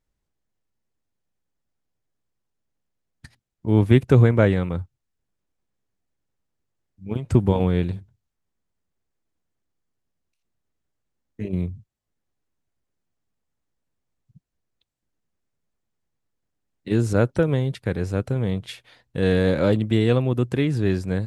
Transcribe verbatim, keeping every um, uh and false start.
O Victor Wembanyama. Muito bom ele. Sim. Exatamente, cara, exatamente. É, a N B A ela mudou três vezes, né?